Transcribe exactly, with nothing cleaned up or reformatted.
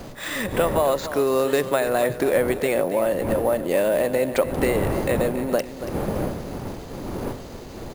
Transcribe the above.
Drop out of school, live my life, do everything I want in that one year, and then drop dead, and then like